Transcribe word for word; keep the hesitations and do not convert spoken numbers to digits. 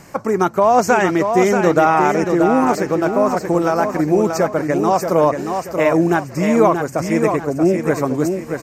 La prima cosa prima emettendo cosa, da Rete uno, seconda cosa seconda con la lacrimuccia, perché il nostro è un addio a questa sede che comunque sono due